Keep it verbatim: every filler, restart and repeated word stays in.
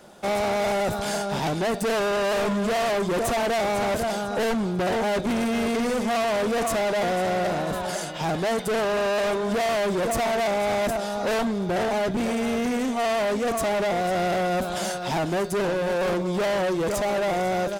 همه دنیای طرف ام ابیهای طرف همه دنیای طرف ام ابیهای طرف همه دنیای طرف